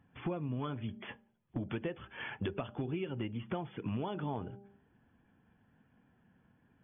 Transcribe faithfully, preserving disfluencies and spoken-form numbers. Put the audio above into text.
fois moins vite, ou peut-être de parcourir des distances moins grandes.